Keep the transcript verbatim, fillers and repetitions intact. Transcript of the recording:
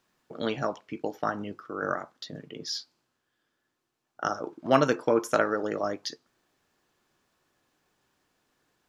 helped people find new career opportunities. Uh, one of the quotes that I really liked